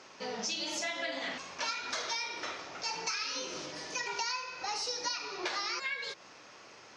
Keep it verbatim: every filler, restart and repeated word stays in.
சீவி ஸ்டார்ட் பண்ணுங்க.